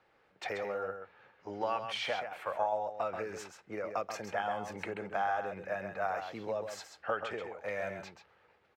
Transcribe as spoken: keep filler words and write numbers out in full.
Taylor loved Shep for all of his, you know, ups and downs and good and bad, and, and uh, he loves her too. And